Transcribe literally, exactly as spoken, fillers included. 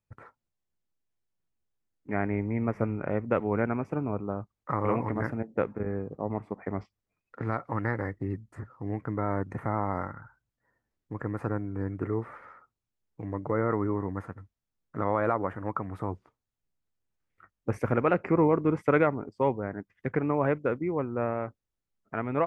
يعني مين مثلا يبدأ بولانا مثلا ولا ولا اه ممكن أونا... مثلا يبدأ بعمر صبحي مثلا؟ لا أونانا أكيد. وممكن بقى الدفاع، ممكن مثلا ليندلوف وماجواير ويورو مثلا، لو هو يلعب عشان هو كان مصاب. بس خلي بالك يورو برضه لسه راجع من إصابة، يعني تفتكر إن هو هيبدأ بيه ولا؟ أنا من